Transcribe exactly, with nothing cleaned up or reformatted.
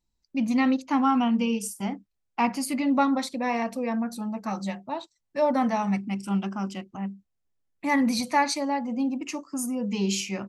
Bir dinamik tamamen değişse, ertesi gün bambaşka bir hayata uyanmak zorunda kalacaklar ve oradan devam etmek zorunda kalacaklar. Yani dijital şeyler dediğin gibi çok hızlı değişiyor.